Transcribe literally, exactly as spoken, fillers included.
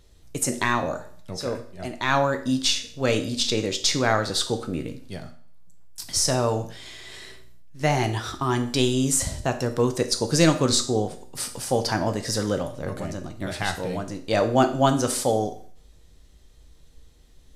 It's an hour. Okay. So yeah. an hour each way, each day. There's two hours of school commuting. Yeah. So then on days that they're both at school, because they don't go to school f- full time all day because they're little. They're okay. one's in like nursery school. Day. One's in, yeah. One one's a full